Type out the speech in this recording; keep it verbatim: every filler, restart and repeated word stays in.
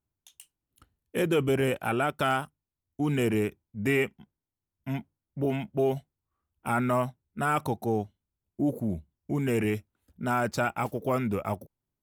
Edobere alaka unere dị mkpụmkpụ anọ n'akụkụ ukwu unere na-acha akwụkwọ ndụ akwụkwọ.